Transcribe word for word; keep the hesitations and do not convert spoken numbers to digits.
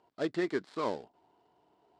I take it so.